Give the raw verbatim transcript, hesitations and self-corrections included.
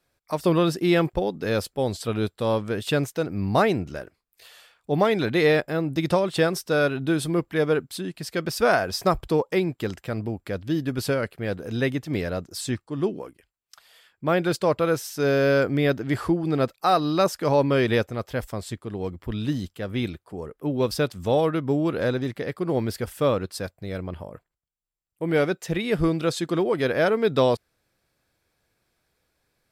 Aftonbladets E M-podd är sponsrad av tjänsten Mindler. Och Mindler, det är en digital tjänst där du som upplever psykiska besvär snabbt och enkelt kan boka ett videobesök med legitimerad psykolog. Mindler startades med visionen att alla ska ha möjligheten att träffa en psykolog på lika villkor, oavsett var du bor eller vilka ekonomiska förutsättningar man har. Och med över trehundra psykologer är de idag